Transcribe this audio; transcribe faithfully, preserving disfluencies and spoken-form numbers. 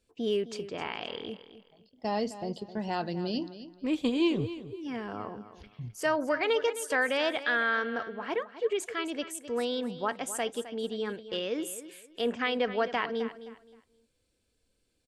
you today. Guys, thank you for having me. Me too. So we're going to get started. Um, why don't you just kind of explain what a psychic medium is and kind of what that means?